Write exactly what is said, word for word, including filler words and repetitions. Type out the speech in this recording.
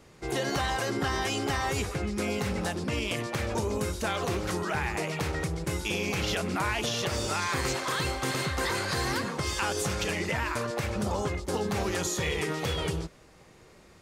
じゃられないないみんなに歌うくらいいいじゃないじゃない熱けりゃもっと燃やせ